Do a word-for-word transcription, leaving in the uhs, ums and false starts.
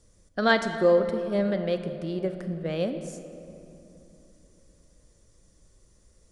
Am I to go to him and make a deed of conveyance?